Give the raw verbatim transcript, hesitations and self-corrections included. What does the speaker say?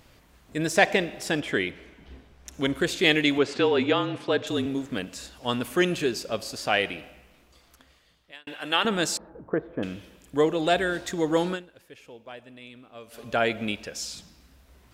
In the second century, when Christianity was still a young fledgling movement on the fringes of society, an anonymous Christian wrote a letter to a Roman official by the name of Diognetus.